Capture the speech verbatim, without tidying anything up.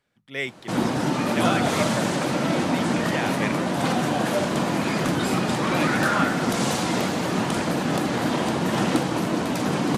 leikkimässä. Ne on aika itse jää verran.